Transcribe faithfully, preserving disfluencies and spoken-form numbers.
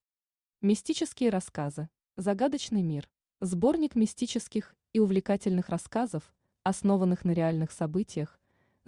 Мистические рассказы. Загадочный мир. Сборник мистических и увлекательных рассказов, основанных на реальных событиях,